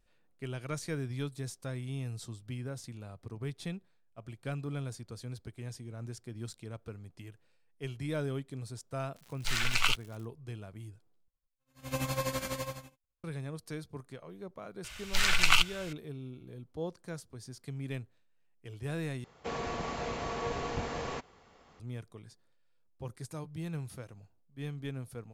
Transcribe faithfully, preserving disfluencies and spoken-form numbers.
que la gracia de Dios ya está ahí en sus vidas y la aprovechen aplicándola en las situaciones pequeñas y grandes que Dios quiera permitir el día de hoy que nos está concediendo este regalo de la vida. Regañar a ustedes porque, oiga padre, es que no nos envía el, el, el podcast. Pues es que miren, el día de ayer, miércoles, porque he estado bien enfermo, bien, bien enfermo.